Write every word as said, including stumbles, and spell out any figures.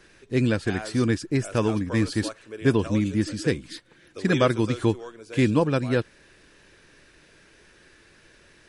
en las elecciones estadounidenses de dos mil dieciséis. Sin embargo, dijo que no hablaría